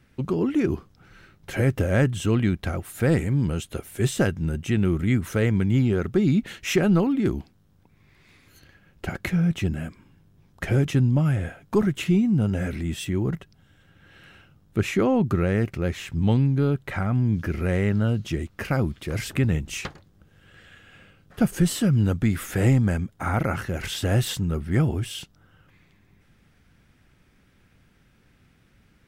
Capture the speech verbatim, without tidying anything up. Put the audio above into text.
Golliw. Tret ed zoliw taw fame, as ta fissed na gynw rhyw fame yn ir bi, sien oliw. Ta Cyrgyn em, Cyrgyn Maya, gwrchin yn erli siwrd. Fy sio gred leis munga cam grena jay crouch erskin inch. Ta fissem na bi fame em arach er ses na vios.